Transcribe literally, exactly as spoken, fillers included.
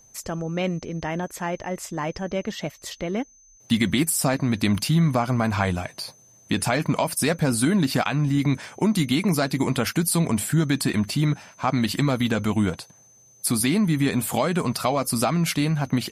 Moment in deiner Zeit als Leiter der Geschäftsstelle? Die Gebetszeiten mit dem Team waren mein Highlight. Wir teilten oft sehr persönliche Anliegen und die gegenseitige Unterstützung und Fürbitte im Team haben mich immer wieder berührt. Zu sehen, wie wir in Freude und Trauer zusammenstehen, hat mich